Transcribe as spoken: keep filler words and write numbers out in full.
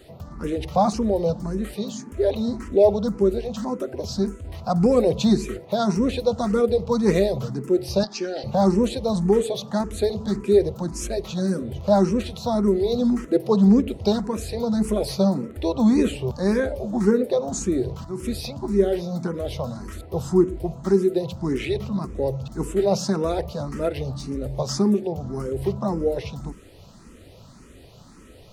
A gente passa um momento mais difícil e ali, logo depois, a gente volta a crescer. A boa notícia, reajuste da tabela do imposto de renda, depois de sete anos. Reajuste das bolsas C A P e C N P Q, depois de sete anos. Reajuste do salário mínimo, depois de muito tempo acima da inflação. Tudo isso é o governo que anuncia. Eu fiz cinco viagens internacionais. Eu fui com o presidente para o Egito, na COP. Eu fui na CELAC, na Argentina. Passamos no Uruguai. Eu fui para Washington.